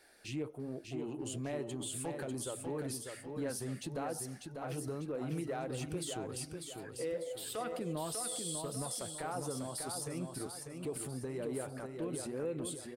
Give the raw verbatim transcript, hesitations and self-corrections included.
dia com os médiuns focalizadores e as entidades, ajudando aí milhares de pessoas. É, só que nossa, nossa casa, nosso centro, que eu fundei aí há quatorze anos,